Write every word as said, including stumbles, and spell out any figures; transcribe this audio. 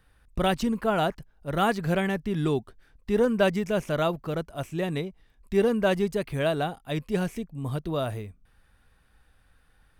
प्राचीन काळात राजघराण्यातील लोक तिरंदाजीचा सराव करत असल्याने तिरंदाजीच्या खेळाला ऐतिहासिक महत्त्व आहे.